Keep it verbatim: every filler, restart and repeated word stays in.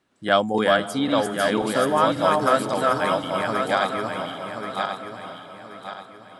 有無人知道小水灣海灘道係點去㗎